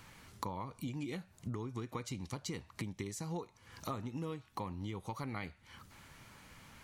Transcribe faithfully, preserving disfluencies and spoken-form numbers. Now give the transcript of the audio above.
có ý nghĩa đối với quá trình phát triển kinh tế xã hội ở những nơi còn nhiều khó khăn này.